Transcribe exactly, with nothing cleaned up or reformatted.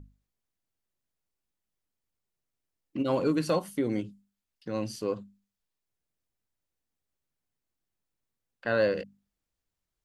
Não, eu vi só o filme que lançou. Cara,